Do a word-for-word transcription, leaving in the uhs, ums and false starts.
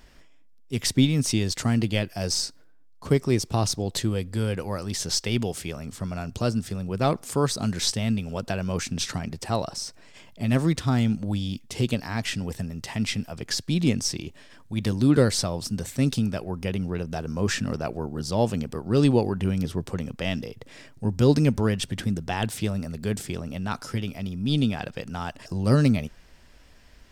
Expediency is trying to get as quickly as possible to a good or at least a stable feeling from an unpleasant feeling without first understanding what that emotion is trying to tell us. And every time we take an action with an intention of expediency, we delude ourselves into thinking that we're getting rid of that emotion or that we're resolving it. But really what we're doing is we're putting a Band-Aid. We're building a bridge between the bad feeling and the good feeling and not creating any meaning out of it, not learning anything.